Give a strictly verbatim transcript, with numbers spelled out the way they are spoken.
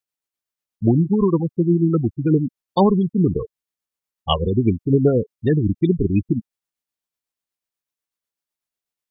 മുൻകൂർ ഉടമസ്ഥതയിലുള്ള ബുക്കുകളും അവർ വിൽക്കുന്നുണ്ടോ? അവരത് വിൽക്കുമെന്ന് ഞാൻ ഒരിക്കലും പ്രതീക്ഷിച്ചില്ല.